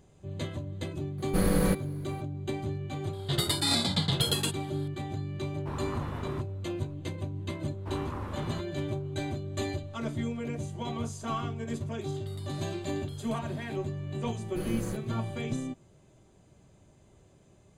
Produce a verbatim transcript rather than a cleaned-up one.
On a few minutes, one more song in this place. Too hard to handle those police in my face.